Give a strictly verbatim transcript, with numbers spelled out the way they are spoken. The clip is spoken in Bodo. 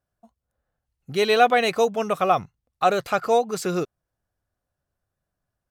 गेलेलाबायनायखौ बन्द खालाम आरो थाखोआव गोसो हो!